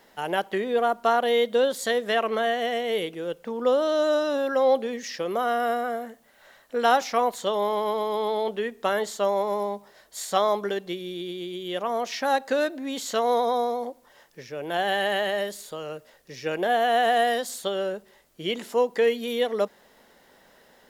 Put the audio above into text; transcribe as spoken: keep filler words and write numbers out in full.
La nature apparaît de ses vermeils tout le long du chemin. La chanson du pinson semble dire en chaque buisson: jeunesse, jeunesse, il faut cueillir le...